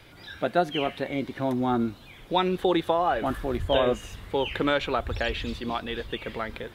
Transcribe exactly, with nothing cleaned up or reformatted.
But it does go up to Anticon one. one forty-five. one forty-five. For commercial applications, you might need a thicker blanket.